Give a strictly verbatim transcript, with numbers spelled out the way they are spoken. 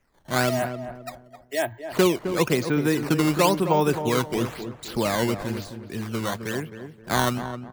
Um, yeah, yeah. So okay, so the so the result of all this work is Swell, which is is the record. Um,